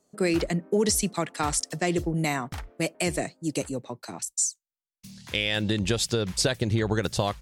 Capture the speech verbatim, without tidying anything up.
Agreed, an Odyssey podcast available now, wherever you get your podcasts. And in just a second here, we're going to talk